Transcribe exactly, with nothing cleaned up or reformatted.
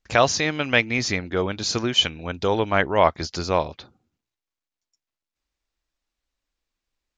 Calcium and magnesium go into solution when dolomite rock is dissolved.